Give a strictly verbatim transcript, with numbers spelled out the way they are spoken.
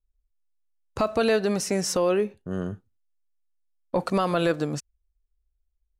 Pappa levde med sin sorg. Mm. Och mamma levde med